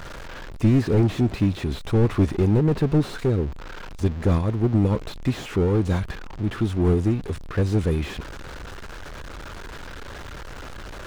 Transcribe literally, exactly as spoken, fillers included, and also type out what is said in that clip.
These ancient teachers taught with inimitable skill that God would not destroy that which was worthy of preservation.